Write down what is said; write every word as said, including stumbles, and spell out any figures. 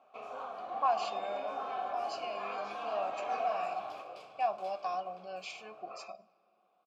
化石发现于一个出卖亚伯达龙的尸骨层。